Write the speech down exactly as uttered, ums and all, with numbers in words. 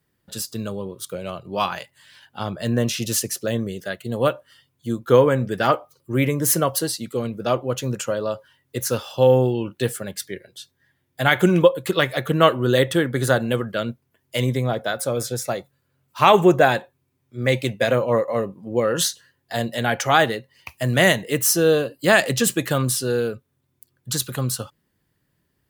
just didn't know what was going on, why. Um, and then she just explained me like, you know what, you go in without reading the synopsis, you go in without watching the trailer. It's a whole different experience. And I couldn't like, I could not relate to it because I'd never done anything like that. So I was just like, how would that make it better or, or worse? And, and I tried it, and man, it's uh, yeah, it just becomes, uh, it just becomes a